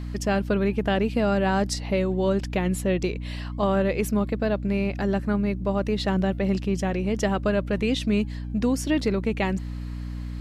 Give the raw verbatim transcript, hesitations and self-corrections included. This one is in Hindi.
चार फरवरी की तारीख है और आज है वर्ल्ड कैंसर डे। और इस मौके पर अपने लखनऊ में एक बहुत ही शानदार पहल की जा रही है, जहां पर अब प्रदेश में दूसरे जिलों के कैंसर